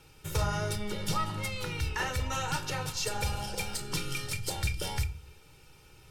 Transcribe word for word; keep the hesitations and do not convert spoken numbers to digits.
Fun and the hot cha-cha.